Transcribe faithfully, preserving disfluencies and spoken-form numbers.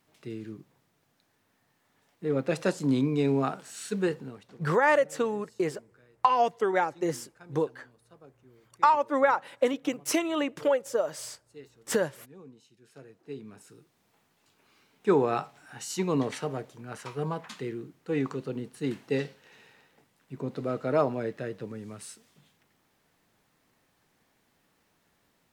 ている。私たち人間はすべての人。Gratitude is all throughout this book. All throughout. And he continually points us to. 今日は死後の裁きが定まっているということについて御言葉から思いたいと思います。